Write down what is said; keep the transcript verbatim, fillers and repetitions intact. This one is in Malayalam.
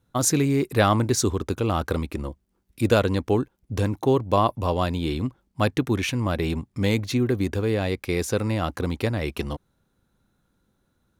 അസിലയെ രാമന്റെ സുഹൃത്തുക്കൾ ആക്രമിക്കുന്നു, ഇതറിഞ്ഞപ്പോൾ ധൻകോർ ബാ ഭവാനിയെയും മറ്റ് പുരുഷന്മാരെയും മേഘ്ജിയുടെ വിധവയായ കേസറിനെ ആക്രമിക്കാൻ അയയ്ക്കുന്നു.